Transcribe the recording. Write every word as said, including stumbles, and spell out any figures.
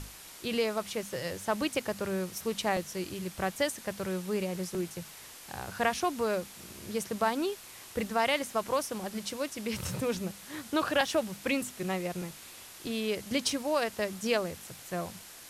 или вообще события, которые случаются, или процессы, которые вы реализуете, хорошо бы, если бы они предварялись вопросом, а для чего тебе это нужно? Ну, хорошо бы, в принципе, наверное. И для чего это делается в целом?